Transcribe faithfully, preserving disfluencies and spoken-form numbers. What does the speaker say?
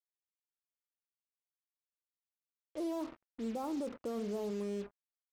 Эх, дал бы кто взаймы.